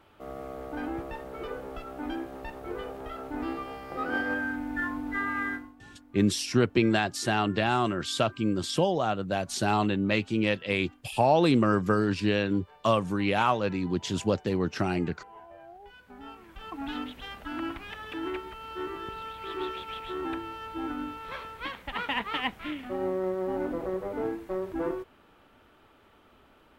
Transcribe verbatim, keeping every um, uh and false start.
In stripping that sound down or sucking the soul out of that sound and making it a polymer version of reality, which is what they were trying to create.